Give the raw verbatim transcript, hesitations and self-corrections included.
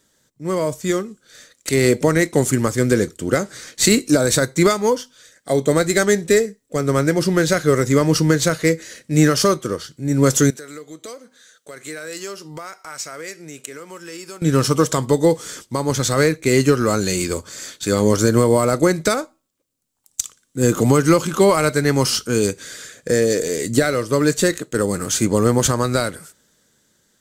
nueva opción que pone confirmación de lectura. Si la desactivamos, automáticamente cuando mandemos un mensaje o recibamos un mensaje, ni nosotros ni nuestro interlocutor, cualquiera de ellos, va a saber ni que lo hemos leído, ni nosotros tampoco vamos a saber que ellos lo han leído. Si vamos de nuevo a la cuenta, eh, como es lógico, ahora tenemos eh, eh, ya los doble check, pero bueno, si volvemos a mandar